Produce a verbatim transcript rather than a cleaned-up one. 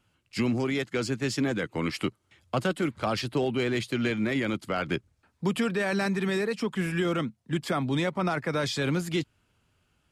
Cumhuriyet gazetesine de konuştu. Atatürk karşıtı olduğu eleştirilerine yanıt verdi. Bu tür değerlendirmelere çok üzülüyorum. Lütfen bunu yapan arkadaşlarımız geç